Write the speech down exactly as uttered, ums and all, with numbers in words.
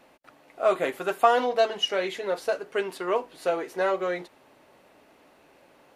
Okay, for the final demonstration I've set the printer up, so it's now going to